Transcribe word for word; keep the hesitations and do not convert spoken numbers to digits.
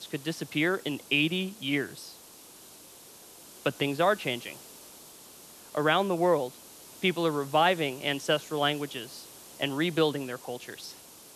could disappear in eighty years. But things are changing. Around the world, people are reviving ancestral languages and rebuilding their cultures.